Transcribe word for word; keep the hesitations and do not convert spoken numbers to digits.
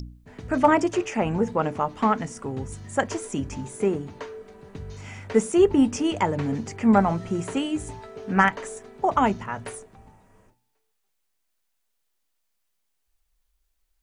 provided you train with one of our partner schools, such as C T C. The C B T element can run on P Cs, Macs or iPads.